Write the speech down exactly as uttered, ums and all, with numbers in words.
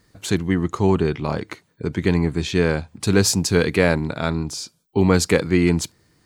episode we recorded like at the beginning of this year, to listen to it again and almost get the inspiration